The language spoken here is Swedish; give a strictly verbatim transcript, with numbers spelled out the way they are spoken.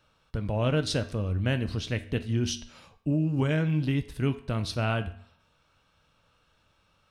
uppenbarelse för människosläktet just oändligt fruktansvärd.